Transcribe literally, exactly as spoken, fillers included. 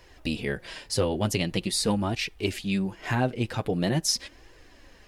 be here. So once again, thank you so much. If you have a couple minutes,